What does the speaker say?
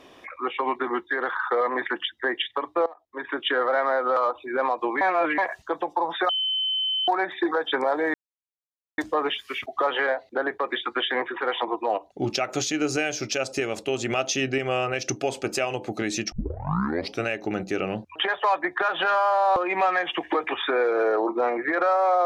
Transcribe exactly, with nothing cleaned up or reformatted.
защото дебютирах, мисля, че две хиляди и четвърта. Мисля, че е време да си взема довиждане. Като професионалист си вече, нали, и пътищата ще покаже дали пътищата ще ни се срещнат отново. Очакваш ли да вземеш участие в този матч и да има нещо по-специално покрай всичко? Още не е коментирано. Честно да ти кажа, има нещо, което се организира.